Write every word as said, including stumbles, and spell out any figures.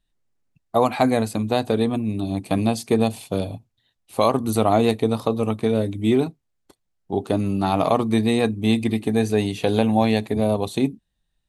اول حاجه رسمتها تقريبا كان ناس كده في في ارض زراعيه كده خضرة كده كبيره، وكان على الارض ديت بيجري كده زي شلال ميه كده بسيط.